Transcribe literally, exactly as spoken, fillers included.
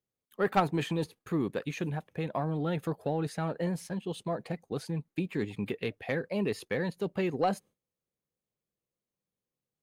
Raycon's mission is to prove that you shouldn't have to pay an arm and a leg for quality sound and essential smart tech listening features. You can get a pair and a spare and still pay less